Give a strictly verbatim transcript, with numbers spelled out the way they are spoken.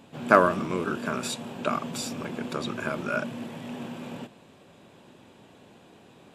power on the motor kind of stops, like it doesn't have that